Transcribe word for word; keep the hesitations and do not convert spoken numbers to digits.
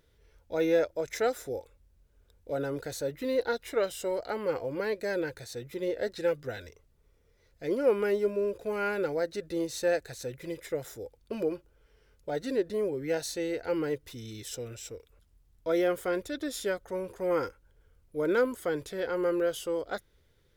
Ɔyɛ ɔtwerɛfoɔ. Ɔnam kasadwini atwerɛ so ama ɔman Ghana kasadwini agyina brane. Ɛnyɛ ɔman yi mu nko ara na wagye din sɛ kasadwini twerɛfoɔ. Mmom, wagye ne din wɔ wiase aman pii so nso. Ɔyɛ mfante dehyeɛ kronkron a wɔnam mfante amammerɛ so